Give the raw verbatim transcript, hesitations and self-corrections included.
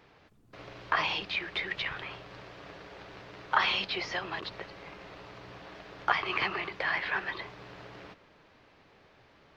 I hate you too, Johnny. I hate you so much that I think I'm going to die from it.